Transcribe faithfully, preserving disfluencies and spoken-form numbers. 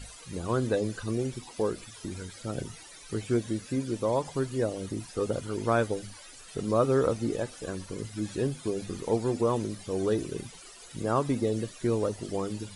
now and then coming to court to see her son, where she was received with all cordiality, so that her rival, the mother of the ex-emperor, whose influence was overwhelming so lately, now began to feel like one to